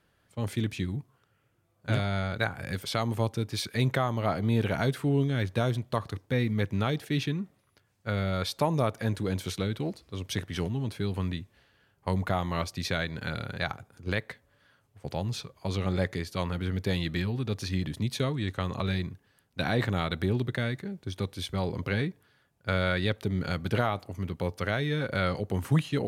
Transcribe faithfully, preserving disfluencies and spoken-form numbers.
van Philips Hue. Ja. Uh, ja, even samenvatten. Het is één camera en meerdere uitvoeringen. Hij is duizend tachtig p met night vision. Uh, standaard end-to-end versleuteld. Dat is op zich bijzonder, want veel van die homecamera's die zijn uh, ja, lek. Of althans, als er een lek is, dan hebben ze meteen je beelden. Dat is hier dus niet zo. Je kan alleen de eigenaar de beelden bekijken. Dus dat is wel een pre. Uh, je hebt hem uh, bedraad of met de batterijen uh, op een voetje